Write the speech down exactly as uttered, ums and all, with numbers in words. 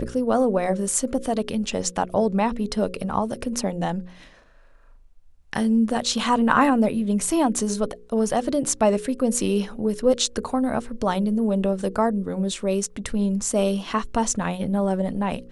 perfectly well aware of the sympathetic interest that old Mappy took in all that concerned them, and that she had an eye on their evening seances was evidenced by the frequency with which the corner of her blind in the window of the garden room was raised between, say, half past nine and eleven at night.